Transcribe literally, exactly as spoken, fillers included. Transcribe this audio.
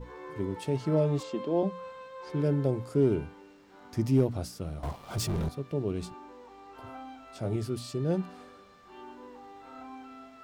그리고 최희원 씨도 슬램덩크 드디어 봤어요 하시면서 또 노래. 장희수 씨는